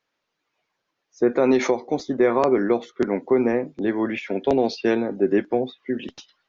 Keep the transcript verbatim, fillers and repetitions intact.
C'est un effort considérable lorsque l'on connaît l'évolution tendancielle des dépenses publiques.